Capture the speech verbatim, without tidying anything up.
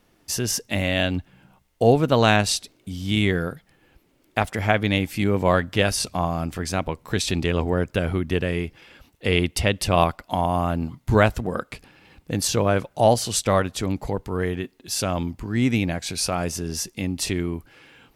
And over the last year, after having a few of our guests on, for example, Christian de la Huerta, who did a, a TED Talk on breath work. And so I've also started to incorporate some breathing exercises into